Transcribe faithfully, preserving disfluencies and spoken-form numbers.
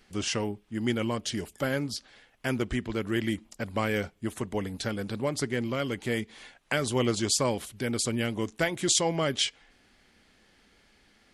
the show. You mean a lot to your fans and the people that really admire your footballing talent. And once again, Lila K, as well as yourself, Dennis Onyango, thank you so much.